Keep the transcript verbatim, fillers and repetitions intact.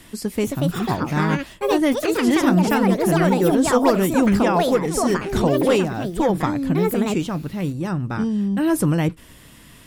是非常好的啊。那在职场上可能有的时候的用药或者是口味啊做法可能跟学校不太一样吧，那他怎么来